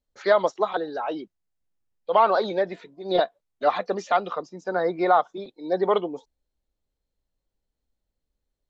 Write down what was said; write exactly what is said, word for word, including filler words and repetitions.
فيها مصلحه للعيب. طبعا واي نادي في الدنيا لو حتى ميسي عنده خمسين سنه هيجي يلعب فيه النادي برضه